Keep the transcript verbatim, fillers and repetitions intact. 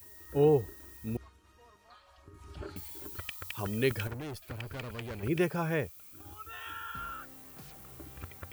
ओह, हमने घर में इस तरह का रवैया नहीं देखा है।